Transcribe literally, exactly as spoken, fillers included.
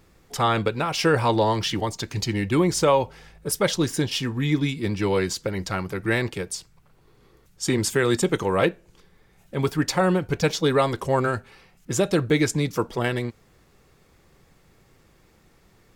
time, but not sure how long she wants to continue doing so, especially since she really enjoys spending time with her grandkids. Seems fairly typical, right? And with retirement potentially around the corner, is that their biggest need for planning?